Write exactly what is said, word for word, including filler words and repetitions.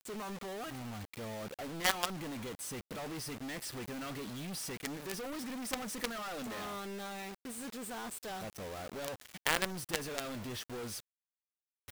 him on board. Oh my god. Uh, now I'm going to get sick, but I'll be sick next week, and then I'll get you sick, and there's always going to be someone sick on the island now. Oh no. This is a disaster. That's alright. Well, Adam's Desert Island dish was